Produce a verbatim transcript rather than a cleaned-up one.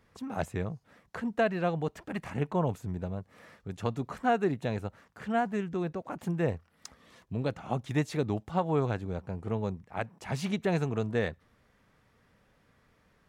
하지 마세요. 큰딸이라고 뭐 특별히 다를 건 없습니다만 저도 큰아들 입장에서 큰아들도 똑같은데 뭔가 더 기대치가 높아 보여가지고 약간 그런 건 아, 자식 입장에서는 그런데